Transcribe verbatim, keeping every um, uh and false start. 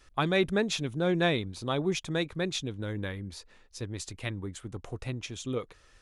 "I made mention of no names, and I wish to make mention of no names," said Mister Kenwigs with a portentous look.